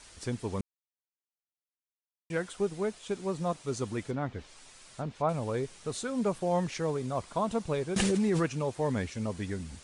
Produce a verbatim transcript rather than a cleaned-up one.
its influence objects with which it was not visibly connected, and finally, assumed a form surely not contemplated in the original formation of the Union.